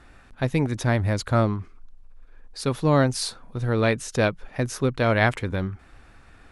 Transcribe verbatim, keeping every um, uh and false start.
I think the time has come." So Florence, with her light step, had slipped out after them.